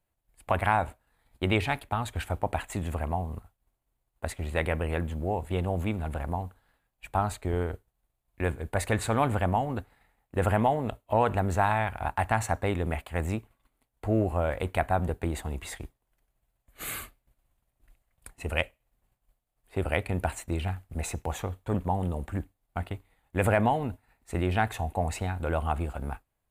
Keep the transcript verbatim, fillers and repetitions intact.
C'est pas grave. Il y a des gens qui pensent que je ne fais pas partie du vrai monde. Parce que je dis à Gabriel Dubois, viens donc vivre dans le vrai monde. Je pense que, le, parce que selon le vrai monde, le vrai monde a de la misère, attend sa paye le mercredi pour euh, être capable de payer son épicerie. C'est vrai. C'est vrai qu'une partie des gens, mais c'est pas ça, tout le monde non plus. Okay? Le vrai monde, c'est des gens qui sont conscients de leur environnement.